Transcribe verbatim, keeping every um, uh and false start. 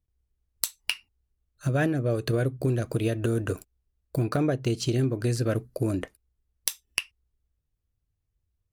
Abaana bawe tibarikukunda kurya doodo, kwonka mbateekiire emboga ezi barikukunda.